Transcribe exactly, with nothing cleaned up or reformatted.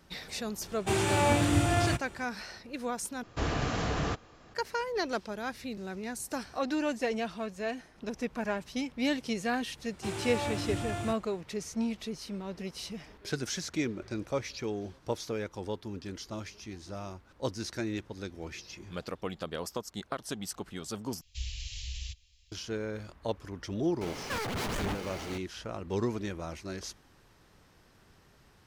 Ksiądz prowadził, że taka i własna, taka fajna dla parafii, dla miasta. Od urodzenia chodzę do tej parafii. Wielki zaszczyt i cieszę się, że mogę uczestniczyć i modlić się. Przede wszystkim ten kościół powstał jako wotum wdzięczności za odzyskanie niepodległości. Metropolita białostocki arcybiskup Józef Guzd. Że oprócz murów najważniejsze albo równie ważne jest